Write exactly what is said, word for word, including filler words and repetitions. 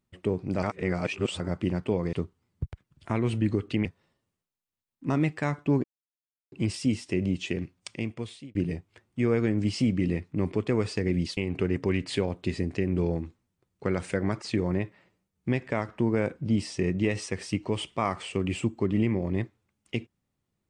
da Erastos rapinatore allo sbigottimento. Ma MacArthur insiste e dice: è impossibile, io ero invisibile, non potevo essere visto. Dei poliziotti, sentendo quell'affermazione, MacArthur disse di essersi cosparso di succo di limone e